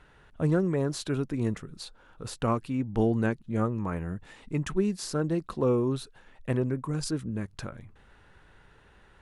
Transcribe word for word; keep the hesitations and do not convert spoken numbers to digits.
A young man stood at the entrance, a stocky, bull-necked young miner in tweed Sunday clothes and an aggressive necktie.